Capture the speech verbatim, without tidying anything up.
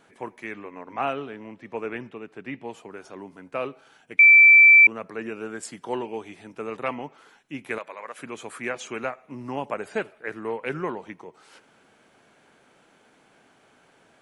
porque lo normal en un tipo de evento de este tipo sobre salud mental es que una pléyade de psicólogos y gente del ramo y que la palabra filosofía suela no aparecer, es lo, es lo lógico.